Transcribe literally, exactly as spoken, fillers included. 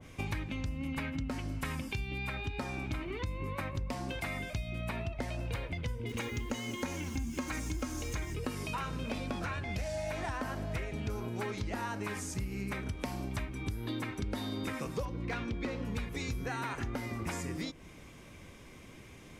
Decir que todo cambió en mi vida ese día.